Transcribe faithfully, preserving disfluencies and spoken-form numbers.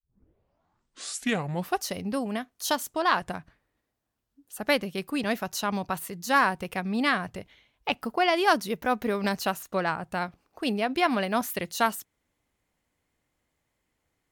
Stiamo facendo una ciaspolata. Sapete che qui noi facciamo passeggiate, camminate. Ecco, quella di oggi è proprio una ciaspolata. Quindi abbiamo le nostre ciaspolate.